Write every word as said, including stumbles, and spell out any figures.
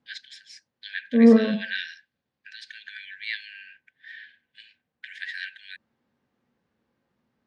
más cosas. No me actualizaba mm. nada. Entonces como que me volvía un, un profesional como